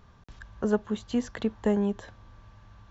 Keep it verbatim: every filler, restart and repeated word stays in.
запусти скриптонит